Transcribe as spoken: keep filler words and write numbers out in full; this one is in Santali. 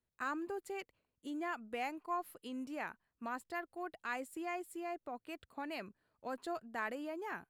ᱟᱢ ᱫᱚ ᱪᱮᱫ ᱤᱧᱟᱜ bank of India master code I C I C I pocket ᱠᱷᱚᱱᱮᱢ ᱚᱪᱚᱜ ᱫᱟᱲᱮᱭᱟᱧᱟ ?